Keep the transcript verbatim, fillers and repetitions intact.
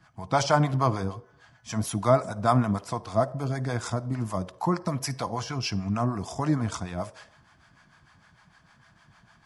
באותה שעה נתברר שמסוגל אדם למצות רק ברגע אחד בלבד כל תמצית העושר שמונה לו לכל ימי חייו,